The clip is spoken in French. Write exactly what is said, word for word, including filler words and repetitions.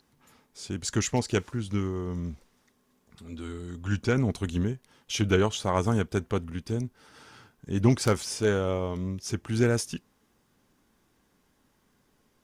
C'est parce que je pense qu'il y a plus de, de gluten, entre guillemets. Je sais d'ailleurs, chez Sarrasin, il n'y a peut-être pas de gluten. Et donc, ça, c'est, euh, c'est plus élastique.